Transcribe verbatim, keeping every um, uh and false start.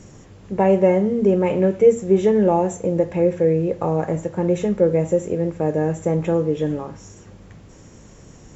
By then, they might notice vision loss in the periphery or, as the condition progresses even further, central vision loss.